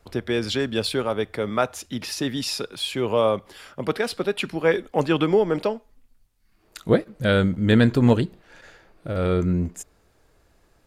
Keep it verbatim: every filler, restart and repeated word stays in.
T P S G, bien sûr, avec euh, Matt Ilsevis sur euh, un podcast. Peut-être tu pourrais en dire deux mots en même temps ? Ouais, euh, Memento Mori. Euh,